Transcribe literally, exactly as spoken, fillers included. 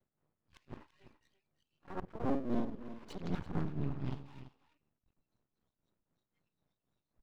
Пополни телефон.